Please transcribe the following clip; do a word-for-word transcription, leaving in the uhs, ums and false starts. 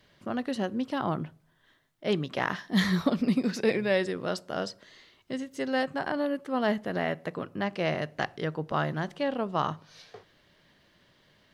Mä aina kysyn, että mikä on? Ei mikään, on niinku se yleisin vastaus. Ja sitten silleen, että älä nyt valehtelee, että kun näkee, että joku painaa, että kerro vaan.